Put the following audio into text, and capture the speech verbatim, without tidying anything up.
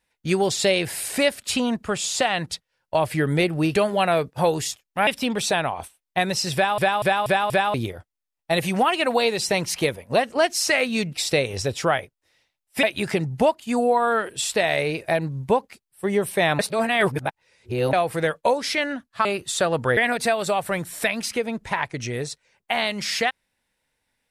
you will save fifteen percent off your midweek. Don't want to host, right? fifteen percent off. And this is val, val, val, val, val year. And if you want to get away this Thanksgiving, let, let's say you stays, that's right. You can book your stay and book for your family for their Ocean Holiday Celebration. Grand Hotel is offering Thanksgiving packages and chef